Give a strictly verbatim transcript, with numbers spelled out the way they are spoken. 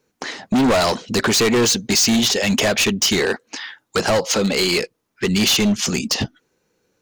Meanwhile, the Crusaders besieged and captured Tyre, with help from a Venetian fleet.